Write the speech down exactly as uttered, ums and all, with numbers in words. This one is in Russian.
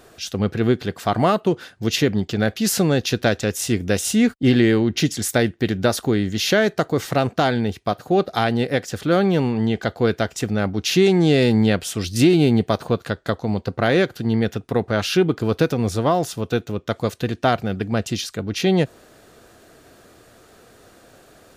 что мы привыкли к формату, в учебнике написано читать от сих до сих, или учитель стоит перед доской и вещает, такой фронтальный подход, а не active learning, не какое-то активное обучение, не обсуждение, не подход как к какому-то проекту, не метод проб и ошибок. И вот это называлось, вот это вот такое авторитарное догматическое обучение.